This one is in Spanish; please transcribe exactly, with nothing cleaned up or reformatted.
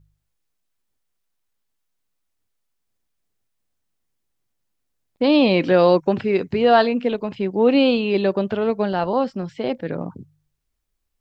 Sí, lo confi- pido a alguien que lo configure y lo controlo con la voz, no sé, pero...